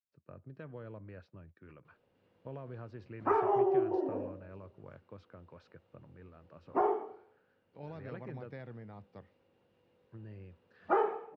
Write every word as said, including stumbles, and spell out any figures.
Tota, että miten voi olla mies noin kylmä? Olavihan siis linjassa, että mikään Stallone-elokuva ei ole koskaan koskettanut millään tasolla. Olavi on varmaan Terminaattor. Niin.